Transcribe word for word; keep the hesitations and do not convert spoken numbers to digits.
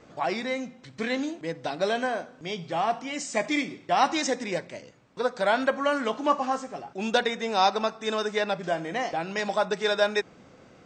වෛරයෙන් පිපිරෙමින් මේ දඟලන මේ ජාතියේ සැතිරිය. ජාතියේ සැතිරියක් ඇය. මොකද කරන්න පුළුවන් ලොකුම පහස කළා. උන්දට ඉතින් ආගමක් තියෙනවද කියන්න අපි දන්නේ නැහැ. දැන් මේ මොකද්ද කියලා දන්නේ